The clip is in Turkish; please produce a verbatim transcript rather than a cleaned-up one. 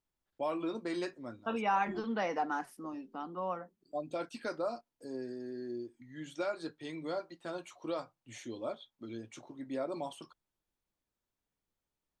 Varlığını belli etmemen lazım. Tabii yardım da edemezsin o yüzden. Doğru. Antarktika'da e, yüzlerce penguen bir tane çukura düşüyorlar. Böyle çukur gibi bir yerde mahsur